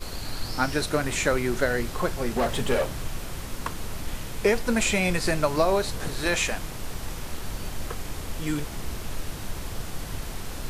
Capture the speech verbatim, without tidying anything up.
I'm just going to show you very quickly what to do. If the machine is in the lowest position, you